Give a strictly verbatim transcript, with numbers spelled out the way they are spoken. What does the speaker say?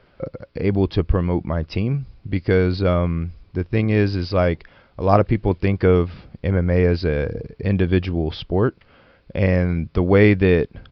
able to promote my team, because um, the thing is, is like a lot of people think of M M A as a individual sport, and the way that